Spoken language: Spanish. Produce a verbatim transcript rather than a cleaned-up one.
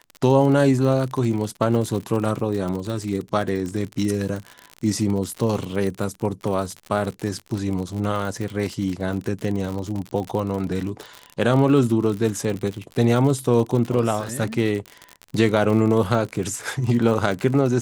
Toda una isla la cogimos para nosotros, la rodeamos así de paredes de piedra, hicimos torretas por todas partes, pusimos una base re gigante, teníamos un poconón de luz. Éramos los duros del server, teníamos todo controlado hasta Sí. que llegaron unos hackers y los hackers nos